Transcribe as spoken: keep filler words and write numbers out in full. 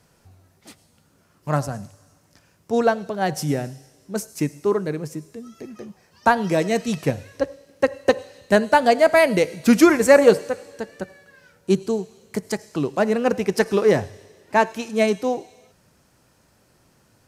Ngerasani. Pulang pengajian, masjid, turun dari masjid, deng, deng, deng. Tangganya tiga, tek, tek, tek. Dan tangganya pendek, jujur ini serius, tek, tek, tek. Itu kecekluk, panjenengan ngerti kecekluk ya? Kakinya itu